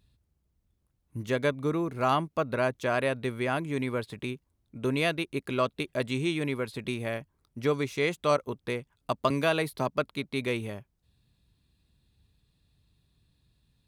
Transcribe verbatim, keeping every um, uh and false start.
ਜਗਤਗੁਰੂ ਰਾਮਭਦਰਾਚਾਰੀਆ ਦਿਵਯਾਂਗ university ਦੁਨੀਆ ਦੀ ਇਕਲੌਤੀ ਅਜਿਹੀ university ਹੈ ਜੋ ਵਿਸ਼ੇਸ਼ ਤੌਰ ਉੱਤੇ ਅਪੰਗਾਂ ਲਈ ਸਥਾਪਤ ਕੀਤੀ ਗਈ ਹੈ।